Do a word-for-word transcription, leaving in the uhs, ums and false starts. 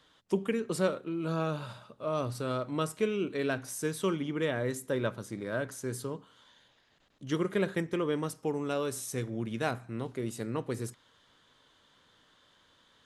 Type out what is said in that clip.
¿Tú crees, o sea, la, ah, o sea, más que el, el acceso libre a esta y la facilidad de acceso, yo creo que la gente lo ve más por un lado de seguridad, ¿no? Que dicen, no, pues es